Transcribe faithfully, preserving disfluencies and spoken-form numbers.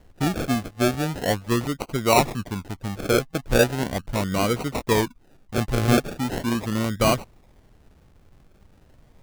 Putin's visions of visits to Washington to consult the president upon matters of state and to help see through and thus